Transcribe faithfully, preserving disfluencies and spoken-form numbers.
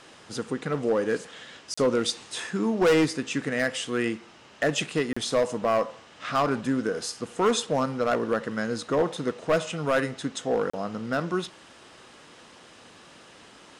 if we can avoid it. So there's two ways that you can actually educate yourself about how to do this. The first one that I would recommend is go to the question writing tutorial on the members